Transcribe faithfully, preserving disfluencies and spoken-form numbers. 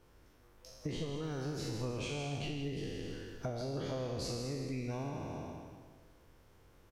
ایشون عزیز سفارشان که یک عدد خراسانی بینا